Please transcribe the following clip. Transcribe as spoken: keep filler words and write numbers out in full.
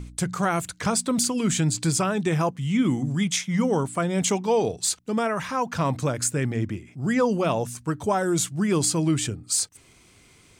to craft custom solutions designed to help you reach your financial goals, no matter how complex they may be. Real wealth requires real solutions.